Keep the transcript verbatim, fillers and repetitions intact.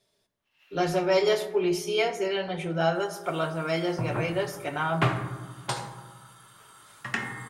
Les abelles policies eren ajudades per les abelles guerreres que anaven